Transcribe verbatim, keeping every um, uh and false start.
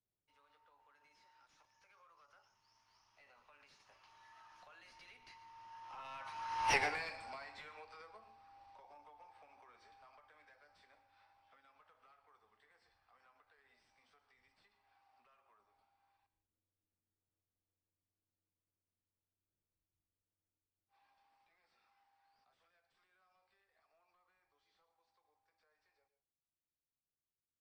যোগাযোগটাও করে দিয়েছে। আর সব থেকে বড় কথা এই দেখো কল লিস্টটা, কল লিস্ট ডিলিট। আর এখানে মাই জিওর মধ্যে দেখো কখন কখন ফোন করেছে, নাম্বারটা আমি দেখাচ্ছি না, আমি নাম্বারটা ব্লার করে দেবো, ঠিক আছে? আমি নাম্বারটা এই স্ক্রিনশট দিয়ে দিচ্ছি, ব্লার করে দেবো। ঠিক আছে, আসলে অ্যাকচুয়ালি এরা আমাকে এমনভাবে দোষী সাব্যস্ত করতে চাইছে যাতে